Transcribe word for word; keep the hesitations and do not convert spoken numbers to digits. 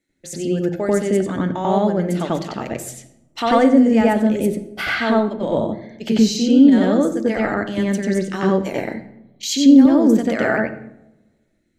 with courses on all women's health topics. Polly's enthusiasm is palpable because she knows that there are answers out there. She knows that there are